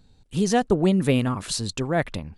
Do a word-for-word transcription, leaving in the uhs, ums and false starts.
He's at the wind vane offices directing.